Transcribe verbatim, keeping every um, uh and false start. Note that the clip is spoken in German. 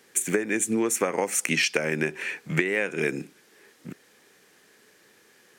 wenn es nur Swarovski-Steine wären.